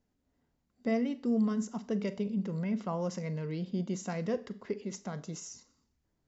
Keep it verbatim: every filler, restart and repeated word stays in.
Barely two months after getting into Mayflower Secondary he decided to quit his studies